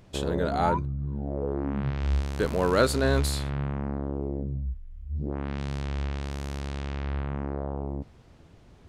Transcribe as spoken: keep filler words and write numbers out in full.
So I'm gonna add a bit more resonance.